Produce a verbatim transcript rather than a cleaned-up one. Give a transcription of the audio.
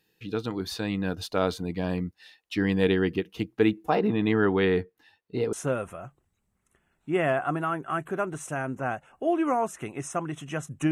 doesn't it? We've seen uh, the stars in the game during that era get kicked, but he played in an era where, yeah, was... server. Yeah, I mean, I I could understand that. All you're asking is somebody to just do